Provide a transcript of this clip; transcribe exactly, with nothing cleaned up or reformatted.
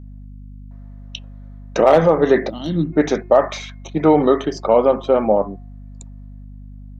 Driver willigt ein und bittet Budd, Kiddo möglichst grausam zu ermorden.